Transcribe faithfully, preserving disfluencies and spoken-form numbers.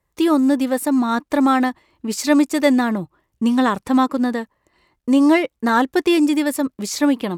ഇരുപത്തിയൊന്ന് ദിവസം മാത്രമാണ് വിശ്രമിച്ചതെന്നാണോ നിങ്ങൾ അർത്ഥമാക്കുന്നത്? നിങ്ങൾ നാൽപ്പത്തിയഞ്ച് ദിവസം വിശ്രമിക്കണം.